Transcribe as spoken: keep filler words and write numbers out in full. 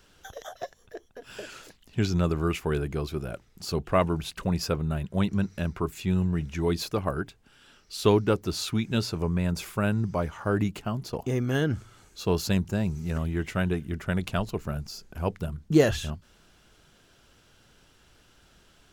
Here's another verse for you that goes with that. So Proverbs twenty-seven nine, ointment and perfume rejoice the heart. So doth the sweetness of a man's friend by hearty counsel. Amen. So same thing. You know, you're trying to you're trying to counsel friends, help them. Yes. You know?